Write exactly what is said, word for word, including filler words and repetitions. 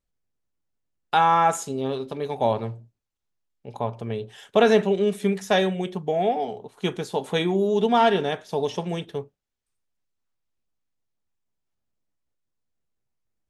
Ah, sim, eu, eu também concordo. Concordo também. Por exemplo, um filme que saiu muito bom, que o pessoal foi o do Mario, né? O pessoal gostou muito.